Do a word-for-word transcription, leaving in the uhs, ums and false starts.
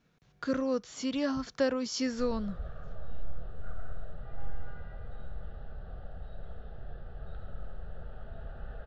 Крот сериал второй сезон.